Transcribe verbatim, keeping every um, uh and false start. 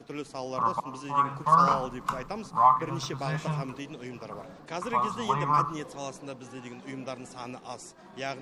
түрлі салаларда бізде деген көп салалы деп айтамыз, бірнеше бағытта қамтитын ұйымдар бар. Қазіргі кезде енді мәдениет саласында бізде деген ұйымдардың саны аз. Яғни